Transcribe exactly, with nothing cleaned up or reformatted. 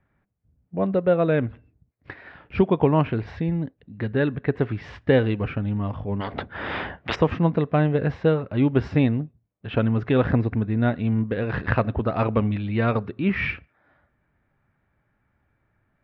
בואו נדבר עליהם. שוק הקולנוע של סין גדל בקצב היסטרי בשנים האחרונות. בסוף שנות אלפיים ועשר היו בסין, שאני מזכיר לכם זאת מדינה עם בערך אחד נקודה ארבע מיליארד איש,